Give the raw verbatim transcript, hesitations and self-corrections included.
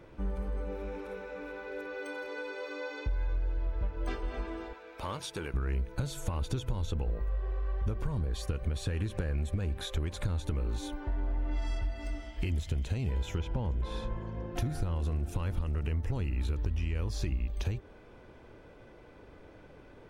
Parts delivery as fast as possible. The promise that Mercedes-Benz makes to its customers. Instantaneous response. two thousand five hundred employees at the G L C take